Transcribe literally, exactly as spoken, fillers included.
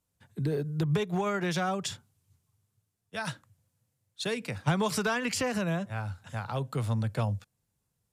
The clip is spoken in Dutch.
De, de big word is out. Ja, zeker. Hij mocht het eindelijk zeggen, hè? Ja, ja, Auke van der Kamp.